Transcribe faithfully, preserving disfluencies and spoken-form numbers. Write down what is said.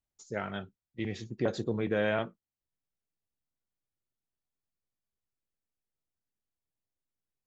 Sebastiane, dimmi se ti piace come idea.